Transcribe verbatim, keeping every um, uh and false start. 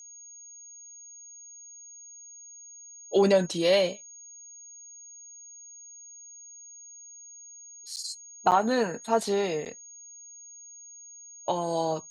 오 년 뒤에? 나는 사실 어